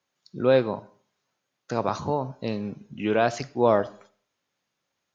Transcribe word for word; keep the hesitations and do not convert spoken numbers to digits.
Luego, trabajó en "Jurassic World".